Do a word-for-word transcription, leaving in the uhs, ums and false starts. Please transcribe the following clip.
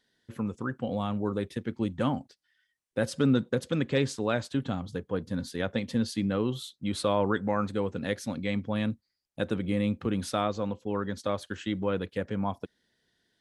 from the three-point line where they typically don't. That's been the that's been the case the last two times they played Tennessee. I think Tennessee knows. You saw Rick Barnes go with an excellent game plan at the beginning, putting size on the floor against Oscar Tshiebwe. They kept him off the